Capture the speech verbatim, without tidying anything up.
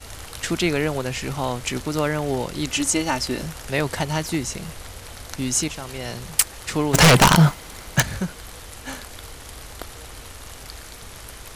出这个任务的时候，只顾做任务，一直接下去，没有看它剧情，语气上面出入太大了。